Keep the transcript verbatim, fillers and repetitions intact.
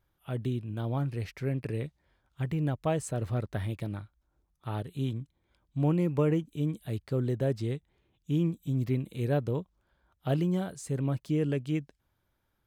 ᱟᱹᱰᱤ ᱱᱟᱣᱟᱱ ᱨᱮᱥᱴᱩᱨᱮᱱᱴ ᱨᱮ ᱟᱹᱰᱤ ᱱᱟᱯᱟᱭ ᱥᱟᱨᱵᱷᱟᱨ ᱛᱟᱦᱮᱸ ᱠᱟᱱᱟ, ᱟᱨ ᱤᱧ ᱢᱚᱱᱮ ᱵᱟᱹᱲᱤᱡ ᱤᱧ ᱟᱹᱭᱠᱟᱹᱣ ᱞᱮᱫᱟ ᱡᱮ ᱤᱧ ᱤᱧᱨᱮᱱ ᱮᱨᱟ ᱫᱚ ᱟᱹᱞᱤᱧᱟᱜ ᱥᱮᱨᱢᱟᱠᱤᱭᱟᱹ ᱞᱟᱹᱜᱤᱫ